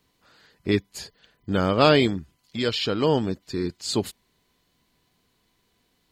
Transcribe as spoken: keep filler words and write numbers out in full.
את נהריים, אי השלום, את צוף